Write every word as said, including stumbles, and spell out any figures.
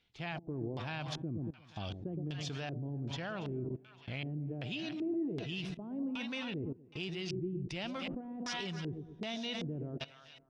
Tapper will have some uh, segments of that momentarily, and uh, he admitted it. He finally admitted it. It is the Democrats in the Senate that are